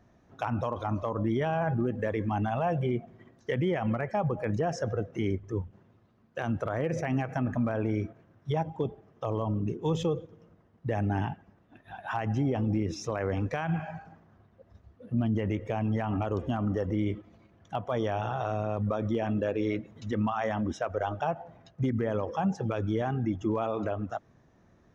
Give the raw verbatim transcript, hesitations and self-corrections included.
kantor-kantor dia, duit dari mana lagi. Jadi ya mereka bekerja seperti itu. Dan terakhir saya ingatkan kembali, Yakut tolong diusut dana haji yang diselewengkan, menjadikan yang harusnya menjadi apa ya bagian dari jemaah yang bisa berangkat, dibelokkan, sebagian dijual dalam